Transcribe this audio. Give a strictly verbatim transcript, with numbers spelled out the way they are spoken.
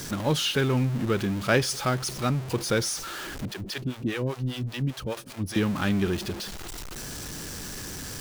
eine Ausstellung über den Reichstagsbrandprozess mit dem Titel Georgi Dimitroff Museum eingerichtet.